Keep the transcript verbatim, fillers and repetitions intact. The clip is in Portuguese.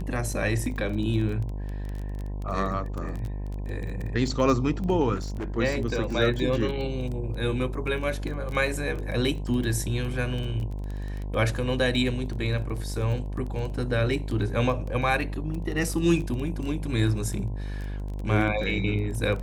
traçar esse caminho. Ah, é, tá. É... Tem escolas muito boas, depois é, se você então, quiser mas eu, eu não... É, o meu problema acho que é mais é a leitura, assim, eu já não... Eu acho que eu não daria muito bem na profissão por conta da leitura. É uma, é uma área que eu me interesso muito, muito, muito mesmo, assim. Mas é,